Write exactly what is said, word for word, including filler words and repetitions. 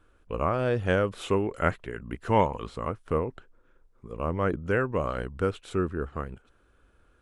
but I have so acted because I felt that I might thereby best serve your highness.